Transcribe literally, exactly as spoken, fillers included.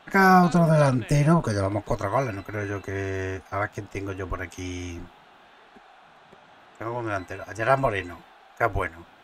Acá otro delantero, que llevamos cuatro goles. No creo yo que... A ver quién tengo yo por aquí. Tengo un delantero. A Gerard Moreno, que es bueno.